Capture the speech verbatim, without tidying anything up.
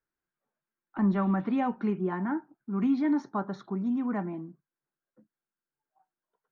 En geometria euclidiana, l'origen es pot escollir lliurement.